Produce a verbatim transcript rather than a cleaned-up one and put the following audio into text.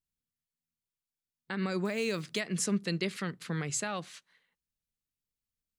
And my way of getting something different for myself